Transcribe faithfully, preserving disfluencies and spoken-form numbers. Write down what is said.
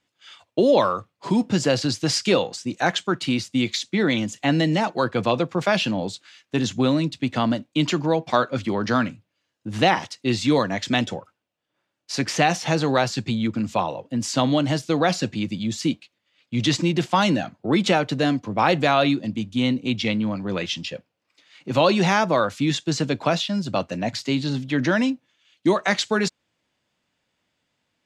Or who possesses the skills, the expertise, the experience, and the network of other professionals that is willing to become an integral part of your journey? That is your next mentor. Success has a recipe you can follow, and someone has the recipe that you seek. You just need to find them, reach out to them, provide value, and begin a genuine relationship. If all you have are a few specific questions about the next stages of your journey, your expert is